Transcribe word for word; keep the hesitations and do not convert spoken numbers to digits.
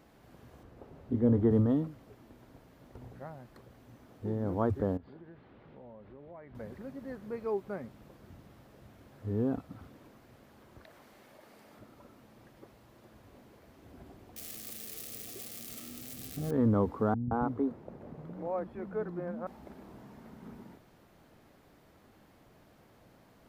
You gonna get him in? I'm trying. Yeah, white bass. Look at this. Oh, it's a white bass. Look at this big old thing. Yeah. That ain't no crappie. Boy, it sure could have been. Huh?